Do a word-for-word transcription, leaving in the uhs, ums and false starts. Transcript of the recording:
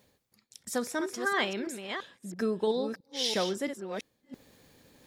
So sometimes Google shows it